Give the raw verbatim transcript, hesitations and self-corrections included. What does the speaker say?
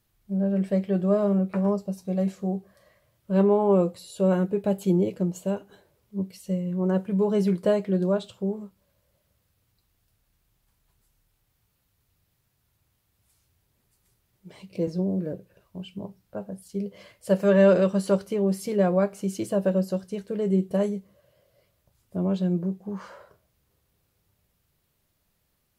Là, je le fais avec le doigt en l'occurrence parce que là, il faut vraiment euh, que ce soit un peu patiné comme ça. Donc, c'est, on a un plus beau résultat avec le doigt, je trouve. Avec les ongles, franchement, c'est pas facile. Ça ferait ressortir aussi la wax ici, ça fait ressortir tous les détails. Enfin, moi, j'aime beaucoup.